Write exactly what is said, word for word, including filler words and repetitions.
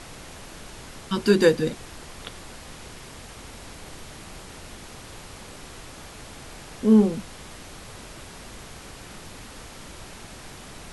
啊，对对对。嗯。